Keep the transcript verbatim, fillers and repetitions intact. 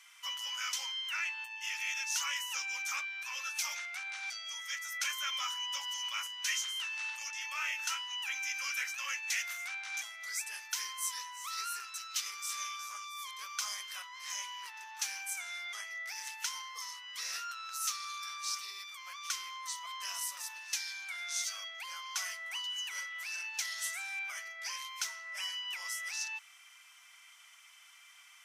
Kommt drum herum, nein, ihr redet Scheiße und habt braune Zungen. Du willst es besser machen, doch du machst nichts. Nur die Mainratten bringen die null sechs neun Hits. Du bist ein Pilz, wir sind die Kings. Frankfurt der Mainratten hängen mit dem Prinz. Mein Imperium, Geld, Musik. Ich lebe mein Leben, ich mach das, was mir liegt. Stopp mir am Mic und rap wie ein Beast. Mein Imperium, ein Boss, echt.